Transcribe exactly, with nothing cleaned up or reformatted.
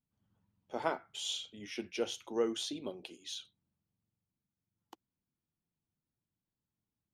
Perhaps you should just grow sea monkeys.